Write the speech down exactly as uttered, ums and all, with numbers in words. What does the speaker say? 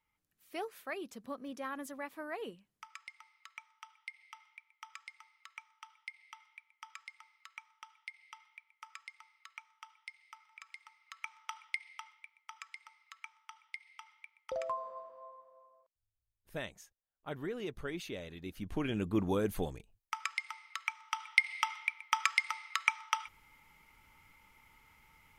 Feel free to put me down as a referee. Thanks. I'd really appreciate it if you put in a good word for me.